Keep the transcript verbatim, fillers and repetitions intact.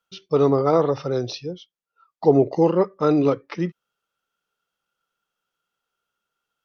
per amagar referències, com ocorre en la criptografia.